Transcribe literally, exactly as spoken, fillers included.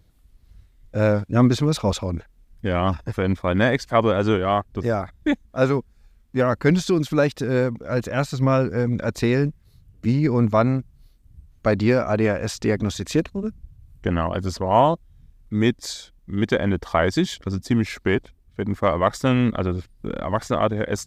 äh, ja, ein bisschen was raushauen. Ja, auf jeden Fall. Ne, Experte, also ja. Das ja, also ja, könntest du uns vielleicht äh, als erstes mal ähm, erzählen, wie und wann bei dir A D H S diagnostiziert wurde? Genau, also es war mit Mitte, Ende dreißig, also ziemlich spät. Auf jeden Fall Erwachsenen, also Erwachsene A D H S